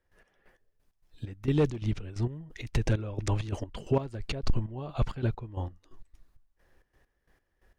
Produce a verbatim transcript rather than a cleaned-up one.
Les délais de livraison étaient alors d'environ trois à quatre mois après la commande.